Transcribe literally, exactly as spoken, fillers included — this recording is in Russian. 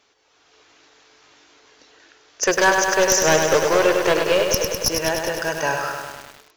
Цыганская свадьба. Город Тольятти в девяностых годах.